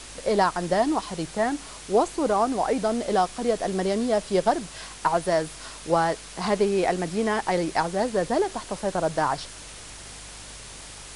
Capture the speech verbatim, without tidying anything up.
إلى عندان وحريتان وصوران وأيضا إلى قرية المريمية في غرب أعزاز، وهذه المدينة أي أعزاز لا زالت تحت سيطرة داعش.